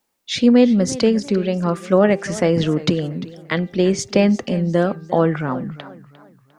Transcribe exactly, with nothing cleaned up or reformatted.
She made mistakes during her floor exercise routine and placed tenth in the all-around.